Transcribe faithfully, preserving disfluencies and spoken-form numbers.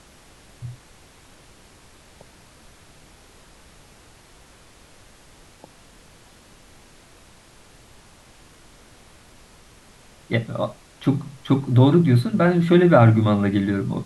Ya, çok çok doğru diyorsun. Ben şöyle bir argümanla geliyorum.